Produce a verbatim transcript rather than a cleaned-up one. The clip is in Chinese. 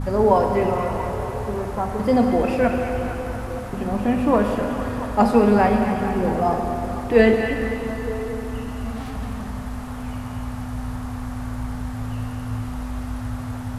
给了我这个就是法国建的博士，就只能升硕士，啊，所以我就来英国读博了。对。